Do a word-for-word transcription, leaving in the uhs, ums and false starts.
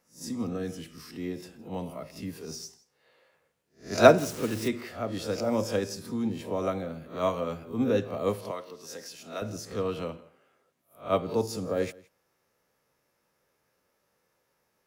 siebenundneunzig besteht, immer noch aktiv ist. Mit Landespolitik habe ich seit langer Zeit zu tun. Ich war lange Jahre Umweltbeauftragter der Sächsischen Landeskirche, habe dort zum Beispiel